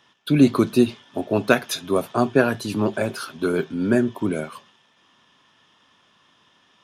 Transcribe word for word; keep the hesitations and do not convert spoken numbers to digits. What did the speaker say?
Tous les côtés en contact doivent impérativement être de même couleur.